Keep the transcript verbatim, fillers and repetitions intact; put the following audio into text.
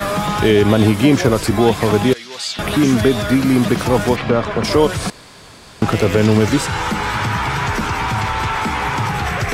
מנהיגים של הציבור החרדי היו עסוקים בדילים, בקרבות, בהכפשות. כתבנו מביס